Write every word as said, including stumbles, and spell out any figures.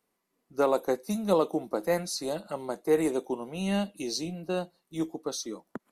De la que tinga la competència en matèria d'economia, hisenda i ocupació.